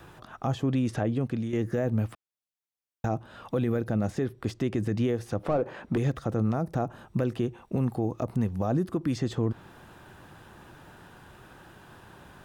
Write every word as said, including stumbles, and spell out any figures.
आशूरी ईसाइयों के लिए गैर महफूज था। ओलिवर का न सिर्फ किश्ती के जरिए सफ़र बेहद ख़तरनाक था, बल्कि उनको अपने वालिद को पीछे छोड़